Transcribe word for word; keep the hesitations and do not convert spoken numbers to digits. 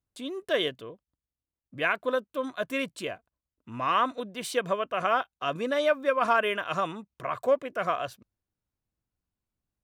चिन्तयतु, व्याकुलत्वम् अतिरिच्य, माम् उद्दिश्य भवतः अविनयव्यवहारेण अहं प्रकोपितः अस्मि।